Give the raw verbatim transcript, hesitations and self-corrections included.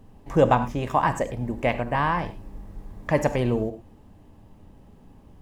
เผื่อบางทีเขาอาจจะเอ็นดูแกก็ได้ใครจะไปรู้